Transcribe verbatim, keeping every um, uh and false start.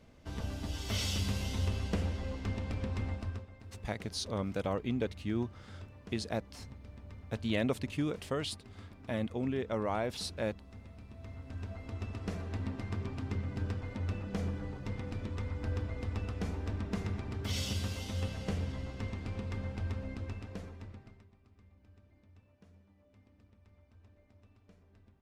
Packets um, that are in that queue is at at the end of the queue at first, and only arrives at